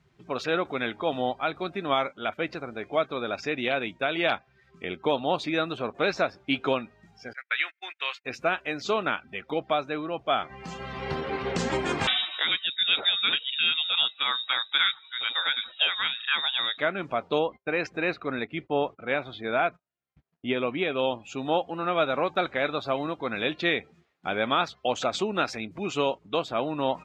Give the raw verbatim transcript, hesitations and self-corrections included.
por cero con el Como al continuar la fecha treinta y cuatro de la Serie A de Italia. El Como sigue dando sorpresas y con sesenta y uno puntos está en zona de Copas de Europa. Cano empató tres tres con el equipo Real Sociedad y el Oviedo sumó una nueva derrota al caer dos a uno con el Elche. Además, Osasuna se impuso dos a uno